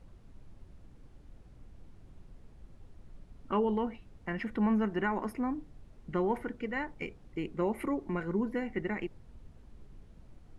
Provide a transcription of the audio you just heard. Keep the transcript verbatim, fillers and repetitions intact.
اه والله انا شفت منظر دراعه اصلا، ضوافر كده، إيه، إيه، ضوافره مغروزه في دراع ايده.